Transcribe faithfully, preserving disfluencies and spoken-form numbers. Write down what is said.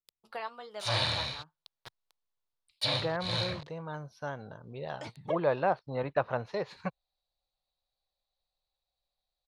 Scramble de manzana. Scramble de manzana. Mirá, ulala, señorita francés.